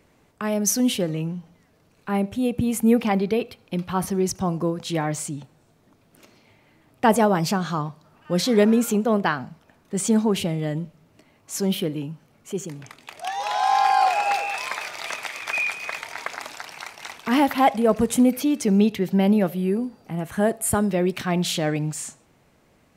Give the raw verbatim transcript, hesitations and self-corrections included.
I am Sun Xueling. I am P A P's new candidate in Pasir Ris Punggol G R C. 大家晚上好，我是人民行动党的新候选人孙雪玲，谢谢你。I have had the opportunity to meet with many of you and have heard some very kind sharings.